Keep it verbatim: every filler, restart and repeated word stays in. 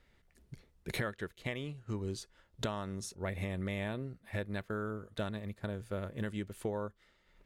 The character of Kenny, who was Don's right-hand man, had never done any kind of uh, interview before.